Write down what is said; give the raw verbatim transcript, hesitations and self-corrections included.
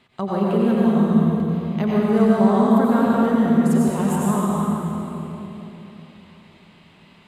Awaken the mind and reveal long forgotten memories of past life.